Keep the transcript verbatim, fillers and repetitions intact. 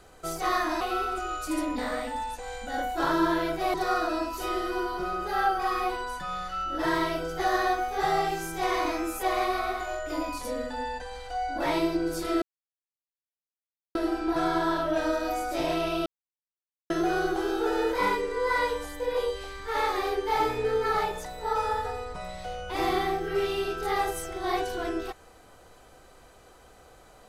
Starlight tonight, the farthest all to the right, like the first and second two, when tomorrow's day, then lights three, and then lights four, every dusk lights one.